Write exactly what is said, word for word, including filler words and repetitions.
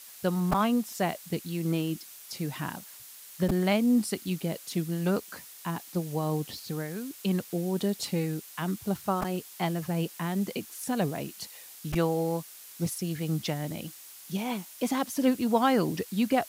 the mindset that you need to have, the lens that you get to look at the world through in order to amplify, elevate, and accelerate your receiving journey. Yeah, it's absolutely wild. You get